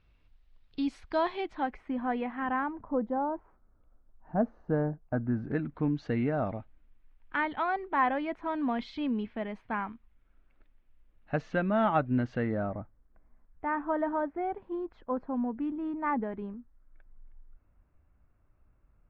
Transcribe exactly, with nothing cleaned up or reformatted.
ایستگاه تاکسی های حرم کجاست؟ هسه ادزئلكم سیاره. الان برایتان ماشین میفرستم. هسه ما عدنا سیاره. در حال حاضر هیچ اتومبیلی نداریم.